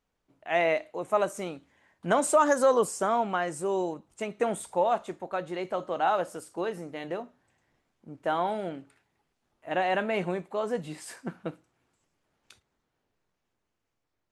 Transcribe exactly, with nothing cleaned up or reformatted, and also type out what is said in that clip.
É, eu falo assim, não só a resolução, mas o tinha que ter uns cortes por causa de direito autoral, essas coisas, entendeu? Então, era, era meio ruim por causa disso.